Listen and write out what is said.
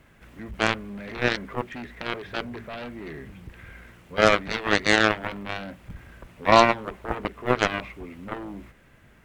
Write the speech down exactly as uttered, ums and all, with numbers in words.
You've been here in Cochise County seventy-five years. Well, you were here when uh, long before the courthouse was moved